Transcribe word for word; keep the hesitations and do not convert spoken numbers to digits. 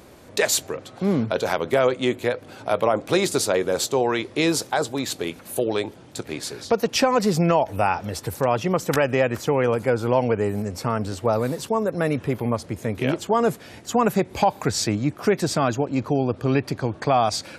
desperate mm. uh, to have a go at UKIP, uh, but I'm pleased to say their story is, as we speak, falling to pieces. But the charge is not that, Mr Farage. You must have read the editorial that goes along with it in the Times as well, and it's one that many people must be thinking. Yeah. It's one of, it's one of hypocrisy. You criticise what you call the political class